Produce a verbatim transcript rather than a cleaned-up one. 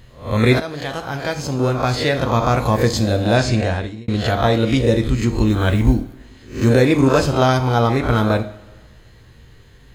Pemerintah mencatat angka kesembuhan pasien terpapar covid sembilan belas hingga hari ini mencapai lebih dari tujuh puluh lima ribu. Jumlah ini berubah setelah mengalami penambahan